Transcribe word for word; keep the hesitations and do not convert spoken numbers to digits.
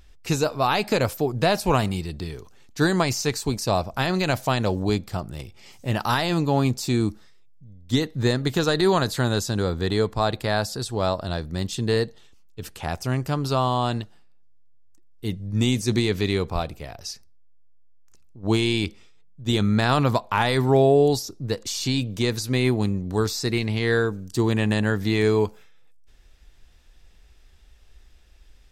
Because I could afford, that's what I need to do. During my six weeks off, I am going to find a wig company and I am going to get them, because I do want to turn this into a video podcast as well. And I've mentioned it. If Catherine comes on, it needs to be a video podcast. We, the amount of eye rolls that she gives me when we're sitting here doing an interview,